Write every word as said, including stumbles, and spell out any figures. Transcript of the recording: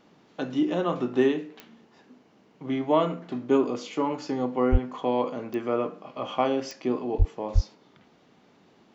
at the end of the day we want to build A strong Singaporean core and develop A higher skilled workforce